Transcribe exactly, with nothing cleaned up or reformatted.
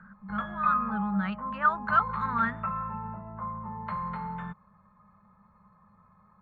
Go on, little nightingale, go on.